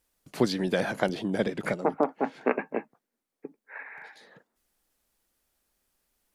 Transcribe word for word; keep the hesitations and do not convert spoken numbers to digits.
ポジみたいな感じになれるかな。